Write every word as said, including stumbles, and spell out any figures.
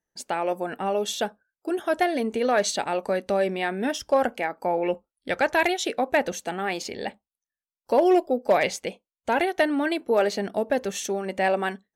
sataluvun alussa, kun hotellin tiloissa alkoi toimia myös korkeakoulu, joka tarjosi opetusta naisille. Koulu kukoisti, tarjoten monipuolisen opetussuunnitelman